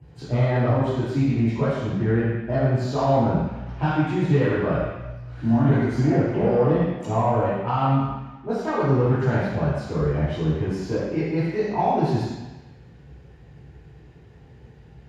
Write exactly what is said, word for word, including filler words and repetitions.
And the host of C T V's question period, Evan Solomon. Happy Tuesday, everybody. Good morning. Good to see you. Good morning. All right. Um, let's start with the liver transplant story, actually, because uh, if, if it, all this is